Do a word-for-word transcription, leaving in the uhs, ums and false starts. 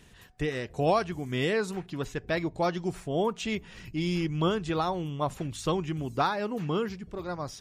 ter código mesmo, que você pegue o código fonte e mande lá uma função de mudar. Eu não manjo de programação.